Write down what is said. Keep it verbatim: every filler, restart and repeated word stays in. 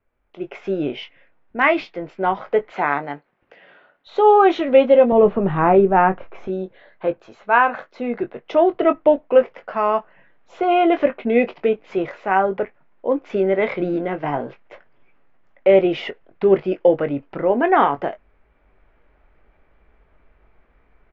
war. Meistens nach den Zähnen. So war er wieder einmal auf dem Heimweg, hat sein Werkzeug über die Schulter gebuckelt, seelenvergnügt mit sich selber und seiner kleinen Welt. Er ist durch die obere Promenade